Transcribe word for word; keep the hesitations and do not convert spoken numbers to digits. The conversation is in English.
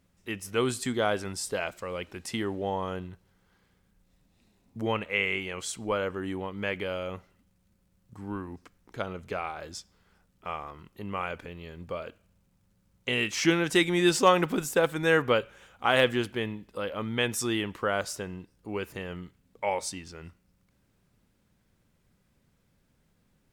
it's those two guys and Steph are like the tier one, one A, you know, whatever you want, mega group kind of guys, um, in my opinion. But and it shouldn't have taken me this long to put Steph in there, but I have just been like immensely impressed and with him all season.